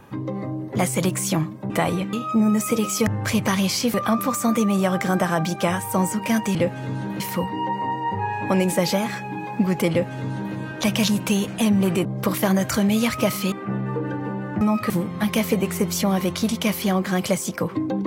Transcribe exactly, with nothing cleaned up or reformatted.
La sélection, taille, et nous nous sélectionnons. Préparez chez vous un pour cent des meilleurs grains d'Arabica sans aucun délai. Faux. On exagère? Goûtez-le. La qualité aime les dés pour faire notre meilleur café. Non que vous, un café d'exception avec Illy Café en grains classico.